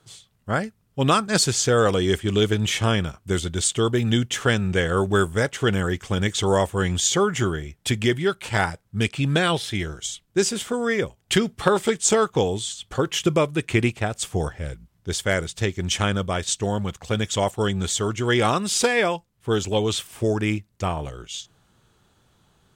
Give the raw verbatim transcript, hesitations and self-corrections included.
right? Well, not necessarily if you live in China. There's a disturbing new trend there where veterinary clinics are offering surgery to give your cat Mickey Mouse ears. This is for real. Two perfect circles perched above the kitty cat's forehead. This fad has taken China by storm, with clinics offering the surgery on sale for as low as forty dollars.